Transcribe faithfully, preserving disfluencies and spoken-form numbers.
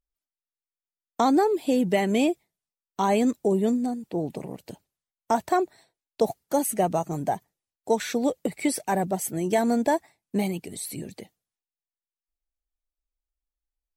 Anam heybəmi ayın oyunla doldururdu. Atam doqqaz qabağında, qoşulu öküz arabasının yanında məni gözləyirdi.